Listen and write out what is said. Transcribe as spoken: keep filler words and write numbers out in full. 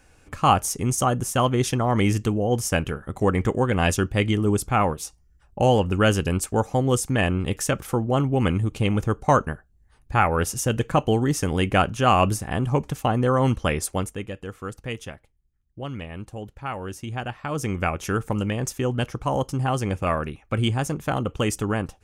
cots inside the Salvation Army's DeWald Center, according to organizer Peggy Lewis Powers. All of the residents were homeless men except for one woman who came with her partner. Powers said the couple recently got jobs and hope to find their own place once they get their first paycheck. One man told Powers he had a housing voucher from the Mansfield Metropolitan Housing Authority, but he hasn't found a place to rent.